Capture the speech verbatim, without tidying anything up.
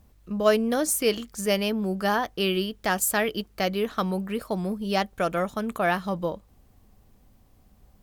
বন্য চিল্ক যেনে মুগা, এৰী, তাছাৰ ইত্যাদিৰ সামগ্ৰীসমূহ ইয়াত প্ৰদৰ্শন কৰা হ'ব।